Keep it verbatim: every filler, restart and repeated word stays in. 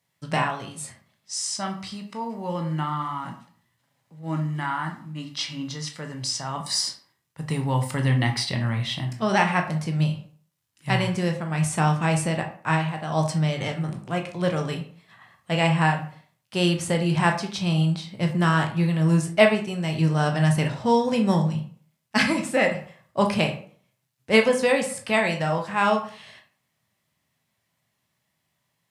valleys. Some people will not will not make changes for themselves, but they will for their next generation. Oh, that happened to me. Yeah. I didn't do it for myself. I said I had an ultimatum, like literally. Like I had, Gabe said, you have to change. If not, you're going to lose everything that you love. And I said, holy moly. I said, okay. It was very scary though, how